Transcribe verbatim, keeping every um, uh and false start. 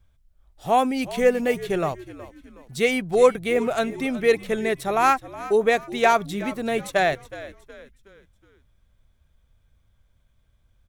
हम ई खेल नहि खेलब। जे ई बोर्ड गेम अन्तिम बेर खेलने छलाह ओ व्यक्ति आब जीवित नहि छथि।